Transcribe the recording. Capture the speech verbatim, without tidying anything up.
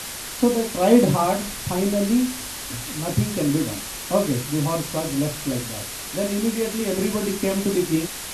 So they tried hard, finally nothing can be done. Okay, the horse was left like that. Then immediately everybody came to the king.